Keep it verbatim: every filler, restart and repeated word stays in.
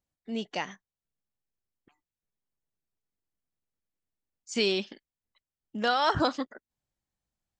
Nika. Sí. No.